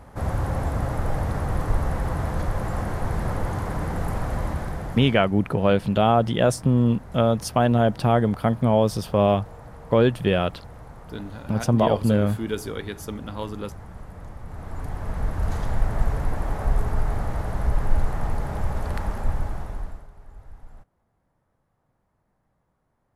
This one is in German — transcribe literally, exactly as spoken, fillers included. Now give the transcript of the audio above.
Mega gut geholfen. Da die ersten äh, zweieinhalb Tage im Krankenhaus, das war Gold wert. Dann jetzt haben wir auch, auch so ein Gefühl, dass ihr euch jetzt damit nach Hause lasst.